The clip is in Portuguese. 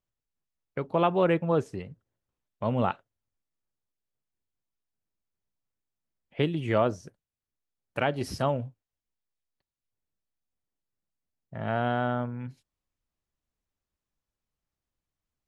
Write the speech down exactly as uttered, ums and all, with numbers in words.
Eu colaborei com você. Vamos lá. Religiosa. Tradição. Ahn,